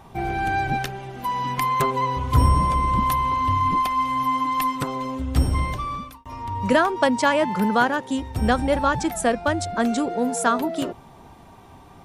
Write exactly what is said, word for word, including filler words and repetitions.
ग्राम पंचायत घुनवारा की नवनिर्वाचित सरपंच अंजू ओम साहू की